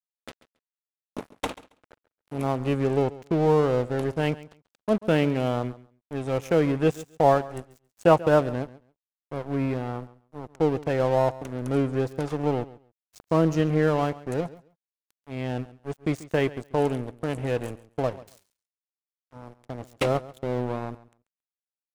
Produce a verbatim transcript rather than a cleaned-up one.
and I'll give you a little tour of everything. One thing um, is I'll show you this part. It's self-evident, but we uh, we'll pull the tail off and remove this. There's a little sponge in here like this, and this piece of tape is holding the print head in place. Um, kind of stuff. So um,